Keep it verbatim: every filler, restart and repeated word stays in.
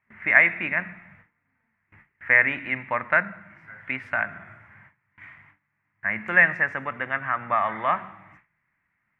V I P kan? Very important pisan. Nah, itulah yang saya sebut dengan hamba Allah